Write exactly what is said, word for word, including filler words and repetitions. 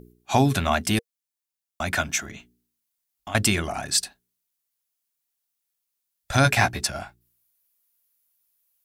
Hold an ideal my country. Idealized. Per capita.